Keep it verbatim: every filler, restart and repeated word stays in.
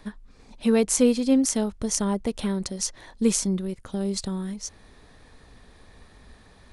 who had seated himself beside the countess, listened with closed eyes.